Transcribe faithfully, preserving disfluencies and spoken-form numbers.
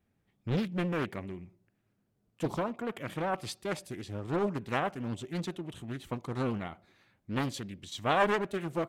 niet meer mee kan doen. Toegankelijk en gratis testen is een rode draad in onze inzet op het gebied van corona. Mensen die bezwaar hebben tegen